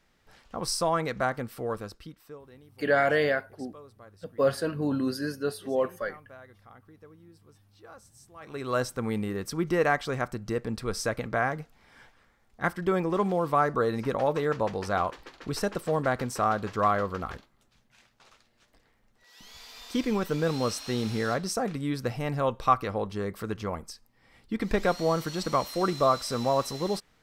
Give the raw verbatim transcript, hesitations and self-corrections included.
I was sawing it back and forth as Pete filled any Kirare Yaku, the person who loses the sword fight. The bag of concrete that we used was just slightly less than we needed, so we did actually have to dip into a second bag. After doing a little more vibrating to get all the air bubbles out, we set the form back inside to dry overnight. Keeping with the minimalist theme here, I decided to use the handheld pocket hole jig for the joints. You can pick up one for just about forty bucks, and while it's a little